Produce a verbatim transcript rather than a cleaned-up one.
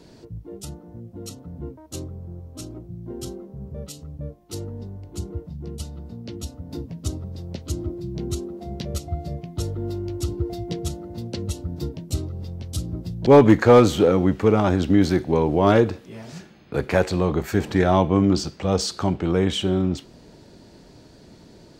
Well, because uh, we put out his music worldwide, yeah. A catalogue of fifty albums, plus compilations.